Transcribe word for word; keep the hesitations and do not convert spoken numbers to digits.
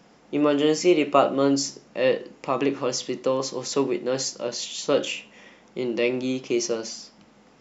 Emergency departments at public hospitals also witnessed a surge in dengue cases